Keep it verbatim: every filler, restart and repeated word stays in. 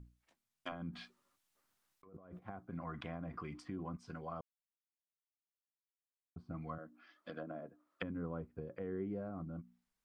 and it would like happen organically too. Once in a while, somewhere, and then I'd enter like the area on the